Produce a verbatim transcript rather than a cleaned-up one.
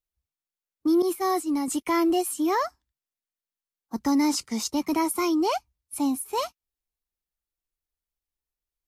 耳掃除の時間ですよ。おとなしくしてくださいね、先生。